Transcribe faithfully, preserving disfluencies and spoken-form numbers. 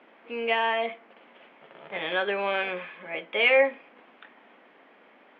guy, and another one right there.